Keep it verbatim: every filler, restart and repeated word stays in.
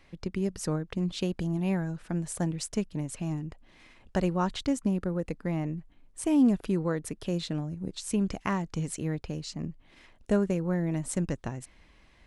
to be absorbed in shaping an arrow from the slender stick in his hand, but he watched his neighbor with a grin, saying a few words occasionally which seemed to add to his irritation, though they were in a sympathizing.